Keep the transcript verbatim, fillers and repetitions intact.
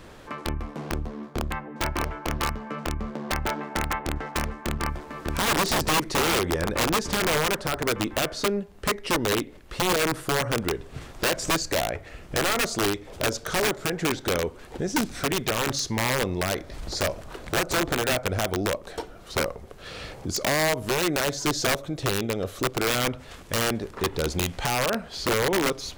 Hi, this is Dave Taylor again, and this time I want to talk about the Epson PictureMate P M four hundred. That's this guy. And honestly, as color printers go, this is pretty darn small and light. So let's open it up and have a look. So it's all very nicely self-contained. I'm going to flip it around, and it does need power. So let's